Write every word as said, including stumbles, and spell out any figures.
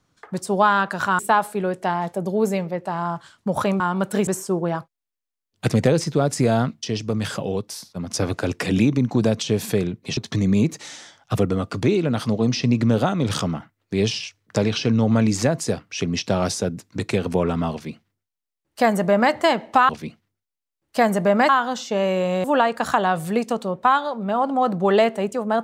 בצורה ככה, עשה אפילו את הדרוזים ואת המוחים המטריס בסוריה. את מתארת סיטואציה שיש בה מחאות, המצב הכלכלי בנקודת שפל, יש את פנימית, אבל במקביל אנחנו רואים שנגמרה המלחמה, ויש תהליך של נורמליזציה של משטר אסד בקרב העולם הערבי. כן, זה באמת פער. כן, זה באמת פער שאולי ככה להבליט אותו, פער מאוד מאוד בולט, הייתי אומרת,